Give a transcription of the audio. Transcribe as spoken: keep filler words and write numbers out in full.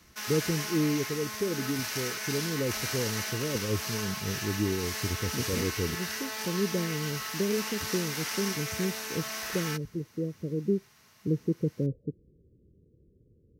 בעצם הוא יקבל פטור בגיל שחילוני אולי יסתכל על הצבא, ואז יגיעו כזאת הסתכל ביותר. ושוב, תמיד ההסבר לכך שרוצים להכניס את האוכלוסייה החרדית לשוק התעסוקה.